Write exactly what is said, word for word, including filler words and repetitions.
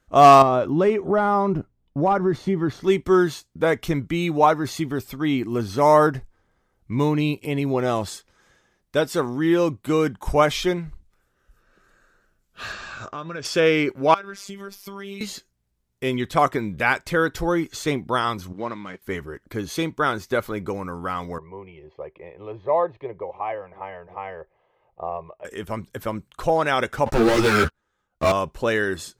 Uh, late round wide receiver sleepers that can be wide receiver three, Lazard, Mooney, anyone else? That's a real good question. I'm going to say wide receiver threes, and you're talking that territory, Saint Brown's one of my favorite, because Saint Brown's definitely going around where Mooney is. Like, and Lazard's going to go higher and higher and higher. Um, if I'm if I'm calling out a couple other uh, players,